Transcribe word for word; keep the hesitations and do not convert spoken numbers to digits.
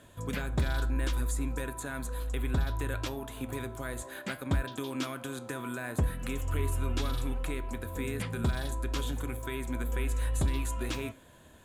Without God, I'd never have seen better times. Every life that I owed, he paid the price. Like a matador, now I do the devil lives. Give praise to the one who kept me. The fears, the lies, depression couldn't faze me. The face, snakes, the hate.